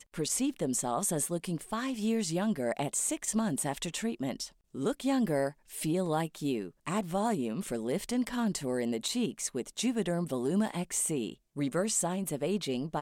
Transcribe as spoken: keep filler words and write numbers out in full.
perceived themselves as looking five years younger at six months after treatment. Look younger, feel like you. Add volume for lift and contour in the cheeks with Juvederm Voluma X C. Reverse signs of aging by